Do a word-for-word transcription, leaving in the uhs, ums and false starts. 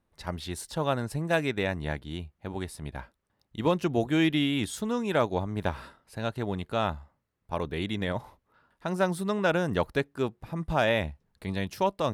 잠시 스쳐가는 생각에 대한 이야기 해보겠습니다. 이번 주 목요일이 수능이라고 합니다. 생각해보니까 바로 내일이네요. 항상 수능날은 역대급 한파에 굉장히 추웠던